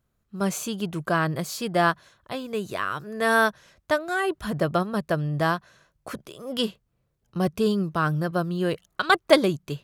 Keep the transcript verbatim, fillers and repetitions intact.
ꯃꯁꯤꯒꯤ ꯗꯨꯀꯥꯟ ꯑꯁꯤꯗ ꯑꯩꯅ ꯌꯥꯝꯅ ꯇꯉꯥꯏꯐꯗꯕ ꯃꯇꯝꯗ ꯈꯨꯗꯤꯡꯒꯤ ꯃꯇꯦꯡ ꯄꯥꯡꯅꯕ ꯃꯤꯑꯣꯏ ꯑꯃꯠꯇ ꯂꯩꯇꯦ꯫